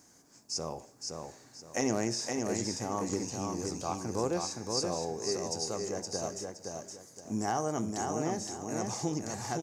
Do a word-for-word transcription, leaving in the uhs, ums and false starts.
So, so, so. Anyways, anyways, as you can tell, I'm getting heated as I'm talking about it. So, it's a subject that, now that I'm doing it, and I've only been